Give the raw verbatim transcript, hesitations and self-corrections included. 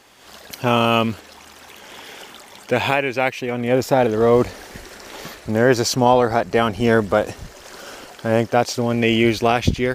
Um, the hut is actually on the other side of the road, and there is a smaller hut down here, but I think that's the one they used last year.